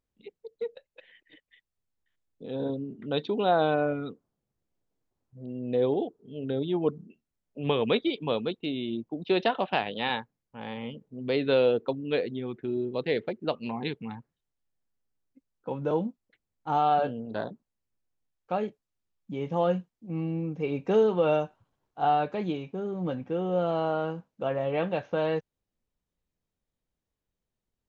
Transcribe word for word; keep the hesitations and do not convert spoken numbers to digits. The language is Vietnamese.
Ờ, nói chung là nếu nếu như một mở mic ý, mở mic thì cũng chưa chắc có phải nha. Đấy. Bây giờ công nghệ nhiều thứ có thể fake giọng nói được mà. Cũng đúng. Ờ, Ừ, đấy. có gì thôi. Ừm, thì cứ vừa ờ, có gì cứ mình cứ ờ, gọi là ráng cà phê